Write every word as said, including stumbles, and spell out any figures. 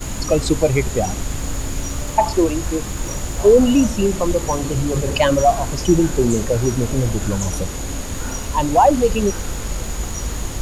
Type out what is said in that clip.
It's called Super Hit Pyar. That story is only seen from the point of view of the camera of a student filmmaker who is making a diploma film. And while making it